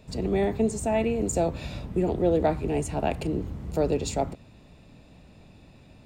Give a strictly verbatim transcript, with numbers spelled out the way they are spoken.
in American society, and so we don't really recognize how that can further disrupt